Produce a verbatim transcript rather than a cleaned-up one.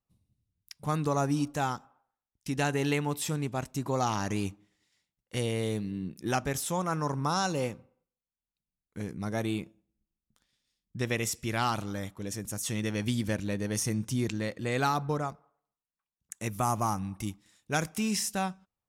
quando la vita ti dà delle emozioni particolari, e la persona normale eh, magari deve respirarle, quelle sensazioni deve viverle, deve sentirle, le elabora e va avanti. L'artista